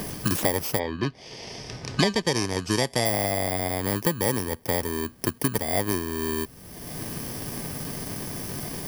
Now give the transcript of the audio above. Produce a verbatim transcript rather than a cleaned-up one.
il farfalle. Molto carino, girata molto bene, gli attori tutti bravi.